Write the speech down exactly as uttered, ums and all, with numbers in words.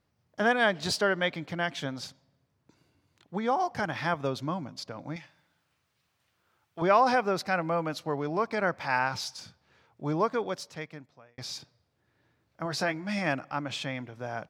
And then I just started making connections. We all kind of have those moments, don't we? We all have those kind of moments where we look at our past, we look at what's taken place, and we're saying, man, I'm ashamed of that.